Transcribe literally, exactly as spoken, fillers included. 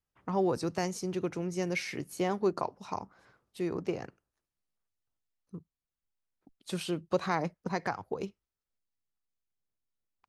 然后我就担心这个中间的时间会搞不好，就有点就是不太不太敢回。